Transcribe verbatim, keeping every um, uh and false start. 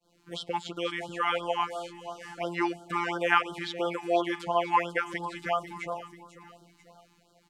responsibility for your own life, and you'll burn out if you spend all your time worrying about things you can't control.